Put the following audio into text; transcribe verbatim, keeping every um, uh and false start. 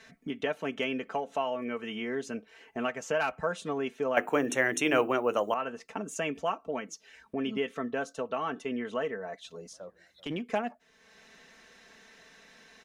you definitely gained a cult following over the years. And, and like I said, I personally feel like Quentin Tarantino went with a lot of this kind of the same plot points when he did From Dusk Till Dawn ten years later, actually. So can you kind of